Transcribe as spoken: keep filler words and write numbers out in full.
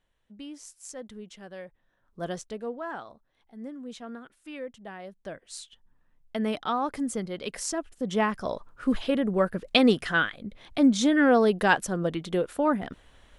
Beasts said to each other, "Let us dig a well, and then we shall not fear to die of thirst." And they all consented except the jackal, who hated work of any kind, and generally got somebody to do it for him.